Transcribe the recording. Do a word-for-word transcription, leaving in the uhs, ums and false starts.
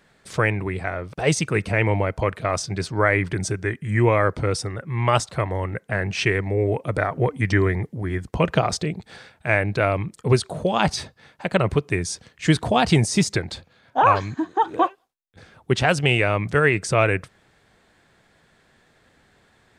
friend we have basically came on my podcast and just raved and said that you are a person that must come on and share more about what you're doing with podcasting. And um, it was quite, how can I put this? She was quite insistent, um, which has me um, very excited.